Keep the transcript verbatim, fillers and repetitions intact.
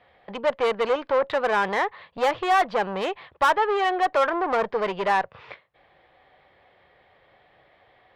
அதிபர் தேர்தலில் தோற்றவரான யஹ்யா ஜம்மே பதவியிறங்க தொடர்ந்து மறுத்து வருகிறார்.